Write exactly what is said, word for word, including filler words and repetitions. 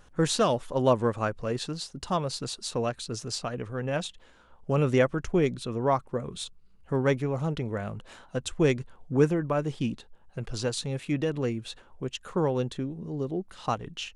Herself a lover of high places, the Thomisus selects as the site of her nest one of the upper twigs of the rock rose, her regular hunting ground, a twig withered by the heat and possessing a few dead leaves which curl into a little cottage.